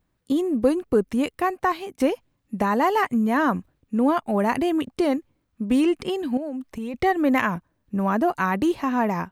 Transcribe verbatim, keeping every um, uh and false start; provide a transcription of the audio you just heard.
ᱤᱧ ᱵᱟᱹᱧ ᱯᱟᱹᱛᱭᱟᱹᱜ ᱠᱟᱱ ᱛᱟᱦᱮᱸᱜ ᱡᱮ ᱫᱟᱞᱟᱞᱟᱜ ᱧᱟᱢ ᱱᱚᱶᱟ ᱚᱲᱟᱜ ᱨᱮ ᱢᱤᱫᱴᱟᱝ ᱵᱤᱞᱴᱼᱤᱱ ᱦᱳᱢ ᱛᱷᱤᱭᱮᱴᱟᱨ ᱢᱮᱱᱟᱜᱼᱟ ᱾ ᱱᱚᱶᱟ ᱫᱚ ᱟᱹᱰᱤ ᱦᱟᱦᱟᱲᱟ !